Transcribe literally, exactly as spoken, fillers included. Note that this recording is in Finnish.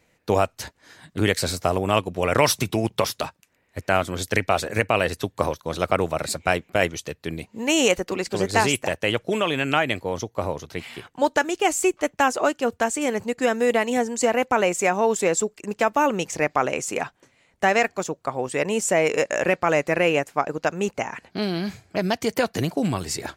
tuhatyhdeksänsataaluvun alkupuolen rostituuttosta. Että tämä on semmoiset repaleiset sukkahousut, kun on siellä kadun varressa päivystetty. Niin, niin että tulisiko, tulisiko se, se tästä? Siitä, että ei ole kunnollinen nainen, kun on sukkahousut rikki. Mutta mikä sitten taas oikeuttaa siihen, että nykyään myydään ihan semmoisia repaleisia housuja, mikä on valmiiksi repaleisia? Tai verkkosukkahousuja. Niissä ei repaleet ja reijät vaikuta mitään. Mm, en mä tiedä, te olette niin kummallisia.